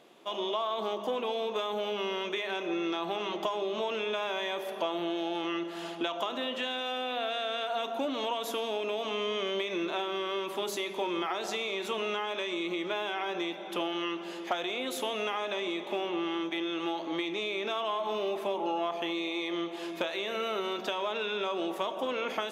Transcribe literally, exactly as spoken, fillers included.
الله قلوبهم بأنهم قوم لا يفقهون لقد جاءكم رسول من أنفسكم عزيز عليه ما عنتم حريص عليكم بالمؤمنين رؤوف رحيم فإن تولوا فقل حسبي